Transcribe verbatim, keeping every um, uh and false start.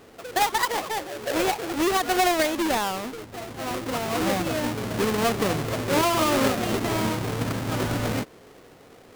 we, we have the little radio. Okay. You're welcome.